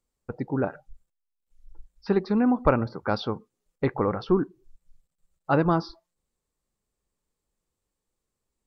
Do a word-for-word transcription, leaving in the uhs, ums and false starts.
particular. Seleccionemos para nuestro caso el color azul. Además,